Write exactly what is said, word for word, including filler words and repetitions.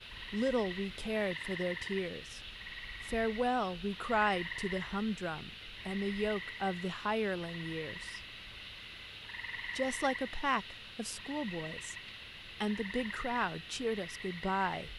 Little we cared for their tears. Farewell we cried to the humdrum and the yoke of the hireling years. Just like a pack of schoolboys, and the big crowd cheered us goodbye